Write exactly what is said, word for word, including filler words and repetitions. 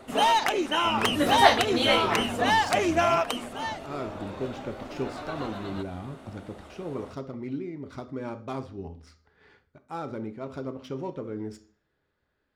Je vais faire ça ביני ללימון. במקום שאתה תחשוב סתם על מילה, אז אתה תחשוב על אחת המילים, אחת מה-buzzwords. ואז אני אקרא לך את המחשבות, אבל אני